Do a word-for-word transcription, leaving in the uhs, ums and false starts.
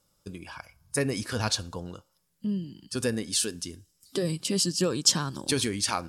女孩，在那一刻她成功了，嗯，就在那一瞬间，对，确实只有一刹那，就只有一刹那，